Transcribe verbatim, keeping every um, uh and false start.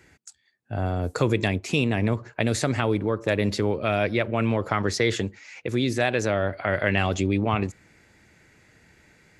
uh, COVID nineteen. I know, I know somehow we'd work that into uh, yet one more conversation. If we use that as our, our, our analogy, we wanted